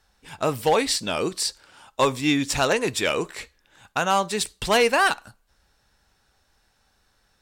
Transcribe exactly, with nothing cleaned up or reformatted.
a voice note of you telling a joke, and I'll just play that.